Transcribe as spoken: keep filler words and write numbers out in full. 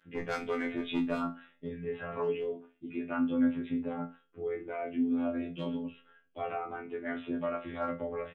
qué tanto necesita el desarrollo y qué tanto necesita pues la ayuda de todos para mantenerse, para fijar población.